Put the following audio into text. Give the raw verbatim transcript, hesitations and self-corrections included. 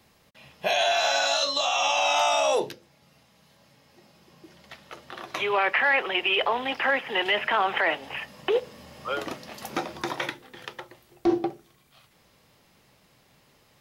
Hello! You are currently the only person in this conference. Hello?